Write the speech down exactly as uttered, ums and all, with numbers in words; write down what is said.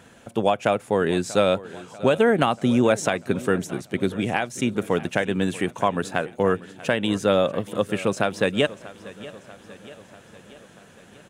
have to watch out for is uh, whether or not the U S side confirms this, because we have seen before the China Ministry of Commerce had, or Chinese uh, officials have said, yep,